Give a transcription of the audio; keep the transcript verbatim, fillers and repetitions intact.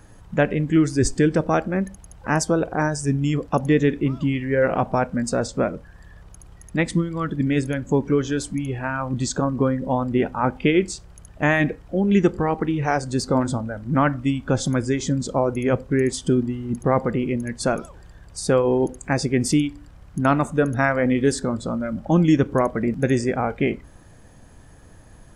That includes the stilt apartment as well as the new updated interior apartments as well. Next, moving on to the Maze Bank foreclosures, we have discount going on the arcades, and only the property has discounts on them, not the customizations or the upgrades to the property in itself. So as you can see, none of them have any discounts on them, only the property, that is the arcade.